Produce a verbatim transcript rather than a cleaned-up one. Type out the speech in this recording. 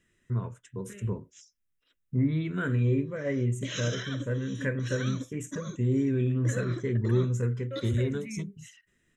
Mal, futebol, É. futebol. E, mano, e aí vai, esse cara que não sabe, o cara não sabe nem o que é escanteio, ele não sabe o que é gol, não sabe o que é Meu pênalti. Deus.